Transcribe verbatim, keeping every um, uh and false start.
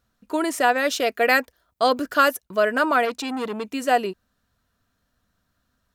एकुणिसाव्या शेंकड्यांत अबखाझ वर्णमाळेची निर्मिती जाली.